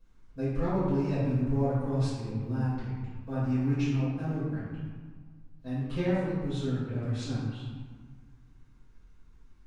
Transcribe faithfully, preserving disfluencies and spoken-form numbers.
They probably had been brought across the Atlantic by the original emigrant and carefully preserved ever since.